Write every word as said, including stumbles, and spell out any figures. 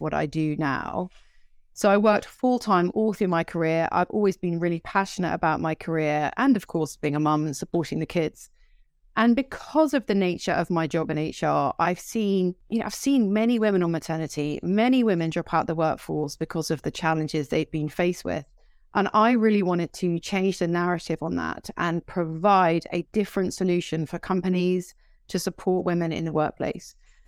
what I do now. So I worked full-time all through my career. I've always been really passionate about my career and, of course, being a mum and supporting the kids. And because of the nature of my job in H R, I've seen, you know, I've seen many women on maternity, many women drop out the workforce because of the challenges they've been faced with. And I really wanted to change the narrative on that and provide a different solution for companies to support women in the workplace.